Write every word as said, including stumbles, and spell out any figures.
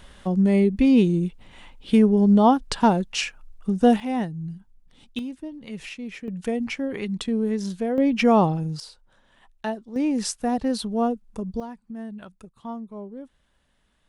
Maybe he will not touch the hen, even if she should venture into his very jaws. At least that is what the black men of the Congo River